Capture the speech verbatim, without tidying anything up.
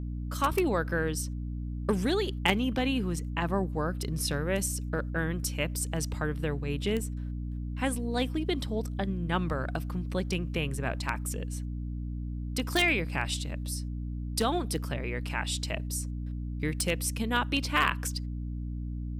coffee workers, or really anybody who's ever worked in service or earned tips as part of their wages, has likely been told a number of conflicting things about taxes. Declare your cash tips. Don't declare your cash tips. Your tips cannot be taxed.